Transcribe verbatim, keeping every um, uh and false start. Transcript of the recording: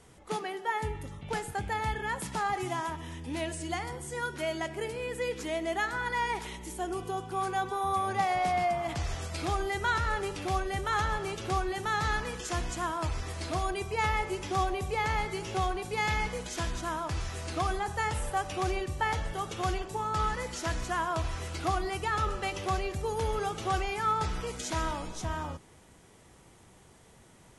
Come il vento questa terra sparirà, nel silenzio della crisi generale ti saluto con amore. Con le mani, con le mani, con le mani, ciao ciao. Con i piedi, con i piedi, con i piedi, ciao ciao. Con la testa, con il petto, con il cuore, ciao ciao. Con le gambe, con il culo, con i miei occhi, ciao ciao.